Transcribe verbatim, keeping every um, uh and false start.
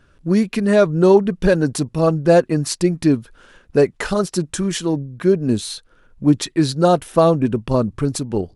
We can have no dependence upon that instinctive, that constitutional goodness which is not founded upon principle.